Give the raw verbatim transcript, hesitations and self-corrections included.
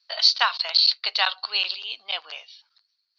ystafell gyda'r gwely newydd.